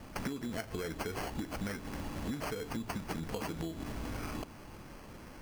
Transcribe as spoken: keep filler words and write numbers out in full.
building apparatus which makes research into impossible.